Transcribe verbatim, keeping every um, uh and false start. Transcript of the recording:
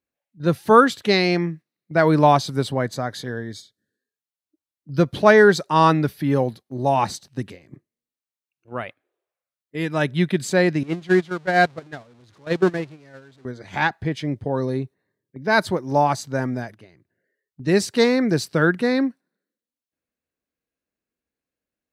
the first game that we lost of this White Sox series, the players on the field lost the game. Right. It like you could say the injuries were bad, but no, it was Gleyber making errors. It was Happ pitching poorly. Like that's what lost them that game. This game, this third game,